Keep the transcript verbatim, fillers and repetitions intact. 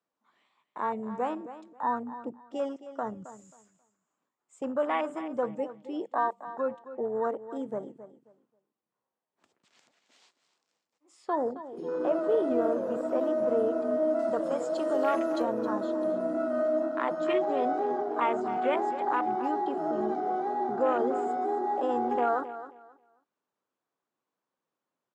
and went on to kill Kans, symbolizing the victory of good over evil. So, every year we celebrate the festival of Janmashtami. Our children has dressed up beautifully, girls in the